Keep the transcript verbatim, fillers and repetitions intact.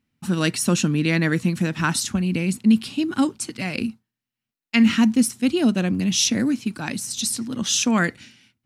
of like social media and everything for the past twenty days. And he came out today and had this video that I'm going to share with you guys. It's just a little short.